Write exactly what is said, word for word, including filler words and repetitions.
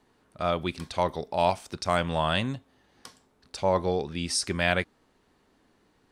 Uh, we can toggle off the timeline, toggle the schematic.